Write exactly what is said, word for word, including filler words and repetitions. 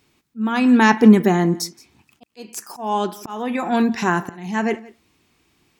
mind mapping event. It's called Follow Your Own Path, and I have it